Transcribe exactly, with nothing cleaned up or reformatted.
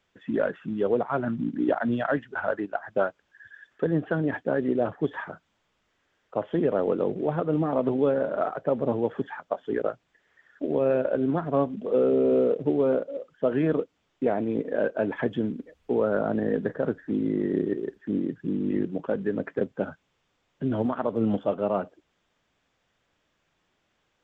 سياسية والعالم يعني يعج بهذه الأحداث، فالإنسان يحتاج إلى فسحة قصيرة ولو، وهذا المعرض هو أعتبره هو فسحة قصيرة. والمعرض هو صغير يعني الحجم، وأنا ذكرت في في في مقدمة كتبته أنه معرض المصغرات.